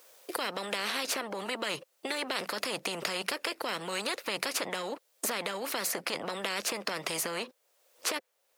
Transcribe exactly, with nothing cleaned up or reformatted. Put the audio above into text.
Kết quả bóng đá hai trăm bốn mươi bảy, nơi bạn có thể tìm thấy các kết quả mới nhất về các trận đấu, giải đấu và sự kiện bóng đá trên toàn thế giới.